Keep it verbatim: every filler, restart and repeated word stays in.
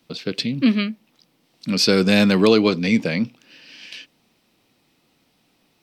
was fifteen. Mm-hmm. And so then there really wasn't anything.